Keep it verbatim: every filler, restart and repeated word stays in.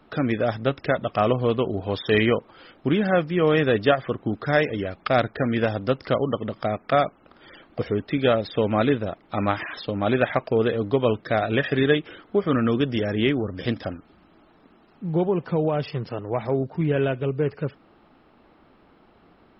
ka mid ah dadka dhaqaalahooda uu hooseeyo. Wariyaha V O A da Jacfar Kuukay ayaa qaar ka mid ah dadka u dhaqdhaqaaqa qaxootiga Soomaalida ama Soomaalida xaqooda ee gobolka la xiriiray wuxuuna nooga diyaariyay warbixintan. Gobolka Washington waxa uu ku yaalaa galbeedka